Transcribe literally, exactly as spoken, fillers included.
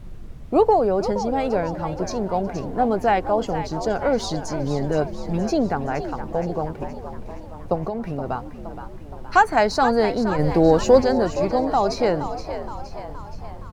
如果由陈其迈一个人扛不尽公平，那么在高雄执政二十几年的民进党来扛，公不公平？懂公平了吧？他才上任一年多，说真的，鞠躬道歉。